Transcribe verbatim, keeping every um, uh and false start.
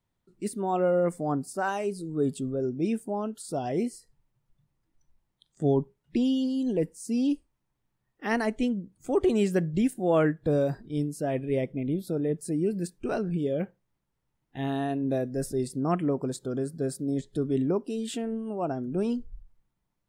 smaller font size, which will be font size fourteen. Let's see, and I think fourteen is the default uh, inside React Native, so let's uh, use this twelve here. And uh, this is not local storage, this needs to be location. What I'm doing,